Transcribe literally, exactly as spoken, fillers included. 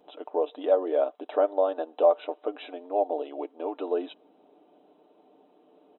across the area. The tram line and docks are functioning normally with no delays.